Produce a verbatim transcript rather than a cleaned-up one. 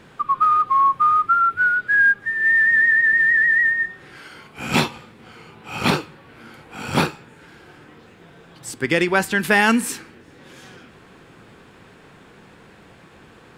Spaghetti Western fans?